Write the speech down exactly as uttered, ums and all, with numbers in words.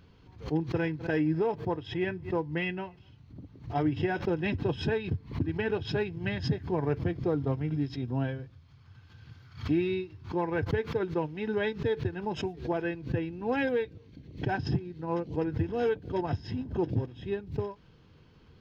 un treinta y dos por ciento menos abigeato en estos seis primeros seis meses con respecto al dos mil diecinueve. Y con respecto al dos mil veinte tenemos un cuarenta y nueve, casi cuarenta y nueve coma cinco por ciento